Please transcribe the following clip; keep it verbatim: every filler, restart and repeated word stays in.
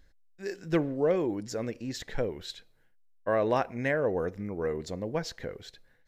The, the roads on the East Coast are a lot narrower than the roads on the West Coast.